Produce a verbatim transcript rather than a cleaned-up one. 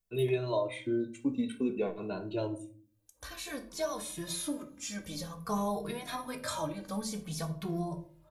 那边的老师出题出的比较难，这样子。它是教学素质比较高，因为他们会考虑的东西比较多。